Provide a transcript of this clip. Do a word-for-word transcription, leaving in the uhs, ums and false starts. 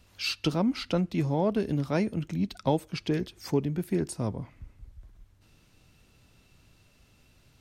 Stramm stand die Horde in Reih und Glied aufgestellt vor dem Befehlshaber.